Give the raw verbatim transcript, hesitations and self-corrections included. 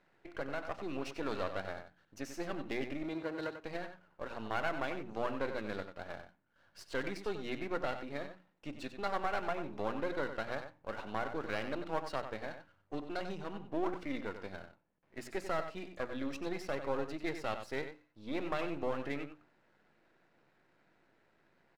करना काफी मुश्किल हो जाता है, जिससे हम डे ड्रीमिंग करने लगते हैं और हमारा माइंड वॉन्डर करने लगता है। स्टडीज तो ये भी बताती है कि जितना हमारा माइंड वॉन्डर करता है और हमारे को रैंडम थॉट्स आते हैं, उतना ही हम बोर्ड फील करते हैं। इसके साथ ही एवोल्यूशनरी साइकोलॉजी के हिसाब से ये माइंड वॉन्डरिंग